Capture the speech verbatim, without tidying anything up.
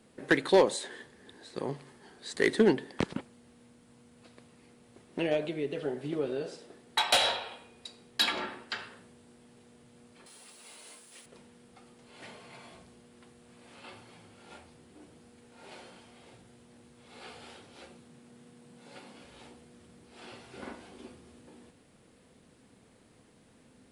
pretty close. So stay tuned. Anyway, I'll give you a different view of this.